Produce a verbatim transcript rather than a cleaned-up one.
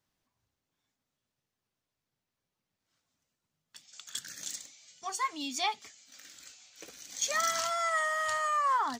What's that music? Charge!